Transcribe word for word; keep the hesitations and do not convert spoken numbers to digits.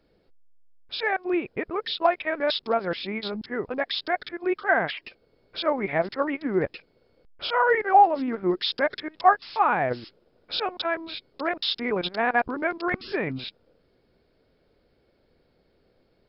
Sadly, it looks like M S Brothers Season two unexpectedly crashed, so we have to redo it. Sorry to all of you who expected Part five. Sometimes Brent Steele is bad at remembering things.